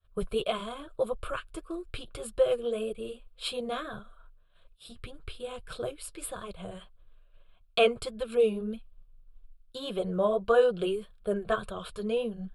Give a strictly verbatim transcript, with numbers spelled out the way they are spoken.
With the air of a practical Petersburg lady, she now, keeping Pierre close beside her, entered the room even more boldly than that afternoon.